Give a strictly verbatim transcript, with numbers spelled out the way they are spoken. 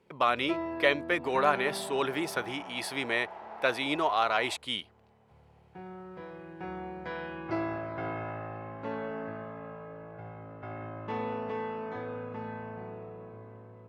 بانی کیمپے گوڑا نے سولہویں صدی عیسوی میں تزئین و آرائش کی۔